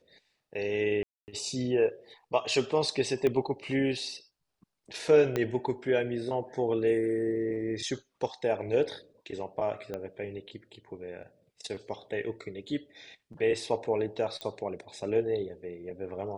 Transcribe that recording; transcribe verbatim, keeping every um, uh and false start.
Et si, euh, bah, je pense que c'était beaucoup plus fun et beaucoup plus amusant pour les supporters neutres, qu'ils ont pas, qu'ils n'avaient pas une équipe qui pouvait euh, supporter aucune équipe, mais soit pour l'Inter, soit pour les Barcelonais, il y avait, il y avait vraiment